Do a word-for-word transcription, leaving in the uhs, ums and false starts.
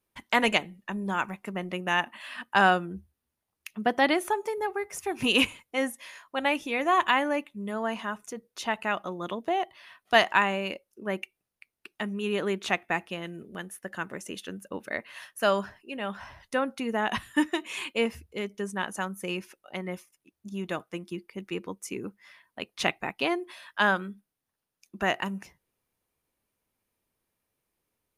And again, I'm not recommending that. Um, but that is something that works for me is when I hear that, I like know I have to check out a little bit, but I like immediately check back in once the conversation's over. So, you know, don't do that if it does not sound safe and if you don't think you could be able to like check back in. Um, but I'm